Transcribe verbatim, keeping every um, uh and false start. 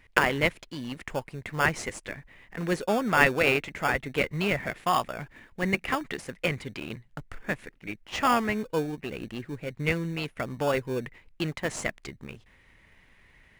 I left Eve talking to my sister, and was on my way to try to get near her father, when the Countess of Enterdean, a perfectly charming old lady who had known me from boyhood, intercepted me.